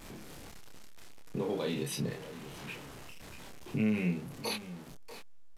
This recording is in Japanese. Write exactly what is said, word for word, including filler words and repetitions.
の方がいいですね。うん。